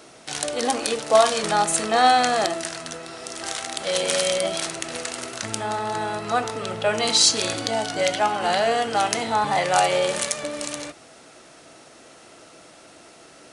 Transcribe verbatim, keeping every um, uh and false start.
Ilang ipon ina sina eh nó mất một trâu nên xỉ ra để rong là nó nên họ hay lại